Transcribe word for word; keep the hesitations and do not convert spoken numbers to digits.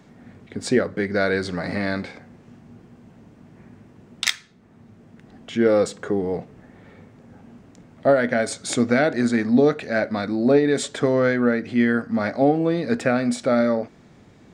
You can see how big that is in my hand. Just cool. Alright guys, so that is a look at my latest toy right here. My only Italian style